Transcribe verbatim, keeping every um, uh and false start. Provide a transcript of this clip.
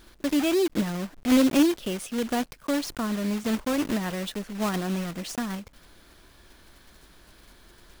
but he didn't know, and in any case he would like to correspond on these important matters with one on the other side.